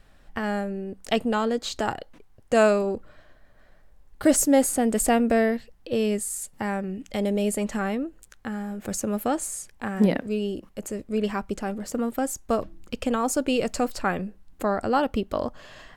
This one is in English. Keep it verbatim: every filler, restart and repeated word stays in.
um, acknowledge that though Christmas and December is um, an amazing time um, for some of us, and yeah. really, it's a really happy time for some of us, but it can also be a tough time for a lot of people.